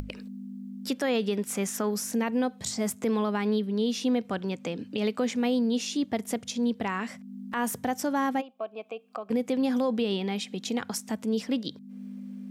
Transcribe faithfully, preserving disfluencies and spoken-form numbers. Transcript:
Tito jedinci jsou snadno přestimulovaní vnějšími podněty, jelikož mají nižší percepční práh a zpracovávají podněty kognitivně hlouběji než většina ostatních lidí.